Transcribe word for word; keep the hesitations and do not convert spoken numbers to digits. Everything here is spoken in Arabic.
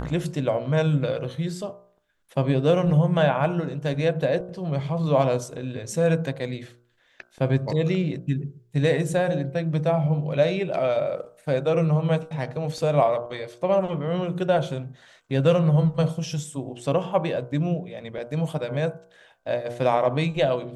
تكلفة العمال رخيصة، فبيقدروا إن هم يعلوا الإنتاجية بتاعتهم ويحافظوا على س- ال- سعر التكاليف. اوكي. فبالتالي تل- تلاقي سعر الإنتاج بتاعهم قليل، آه، فيقدروا إن هم يتحكموا في سعر العربية. فطبعا هم بيعملوا كده عشان يقدروا إن هم يخشوا السوق. وبصراحة بيقدموا يعني بيقدموا خدمات آه، في العربية، أو